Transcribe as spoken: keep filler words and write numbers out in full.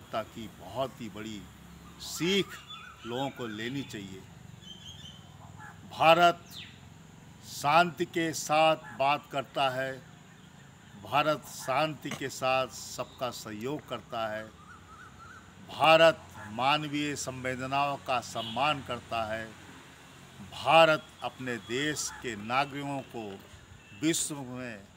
मानवता की बहुत ही बड़ी सीख लोगों को लेनी चाहिए। भारत शांति के साथ बात करता है, भारत शांति के साथ सबका सहयोग करता है, भारत मानवीय संवेदनाओं का सम्मान करता है, भारत अपने देश के नागरिकों को विश्व में